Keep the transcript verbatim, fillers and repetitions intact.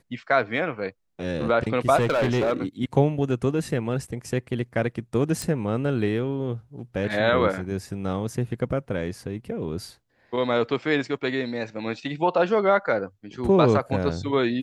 e ficar vendo, velho, tu É, vai tem ficando que pra ser trás, aquele. sabe? E e como muda toda semana, você tem que ser aquele cara que toda semana lê o, o Patch É, Notes, ué. entendeu? Senão você fica pra trás. Isso aí que é osso. Pô, mas eu tô feliz que eu peguei imenso, mano. A gente tem que voltar a jogar, cara. A gente Pô, passa a conta cara. sua aí.